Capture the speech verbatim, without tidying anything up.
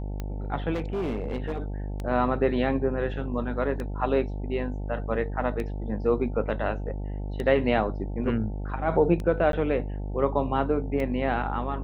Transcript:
আসলে কি এইসব আ আমাদের ইয়াং জেনারেশন মনে করে যে ভালো এক্সপেরিয়েন্স তারপরে খারাপ এক্সপেরিয়েন্স যে অভিজ্ঞতাটা আছে সেটাই নেয়া উচিত। কিন্তু হুম। খারাপ অভিজ্ঞতা আসলে ওরকম মাদক দিয়ে নেয়া আমার